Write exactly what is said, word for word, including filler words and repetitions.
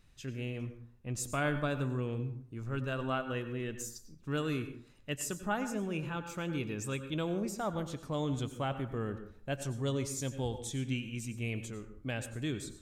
It's your game. Inspired by The Room. You've heard that a lot lately. It's really, it's surprisingly how trendy it is. Like, you know, when we saw a bunch of clones of Flappy Bird, that's a really simple two D easy game to mass produce.